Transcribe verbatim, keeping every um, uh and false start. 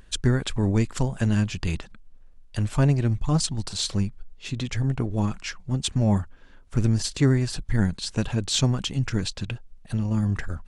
Spirits were wakeful and agitated, and finding it impossible to sleep, she determined to watch once more for the mysterious appearance that had so much interested and alarmed her.